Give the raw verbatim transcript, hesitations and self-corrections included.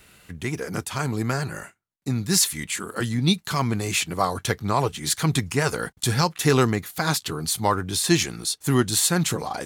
data in a timely manner. In this future, a unique combination of our technologies come together to help Taylor make faster and smarter decisions through a decentralized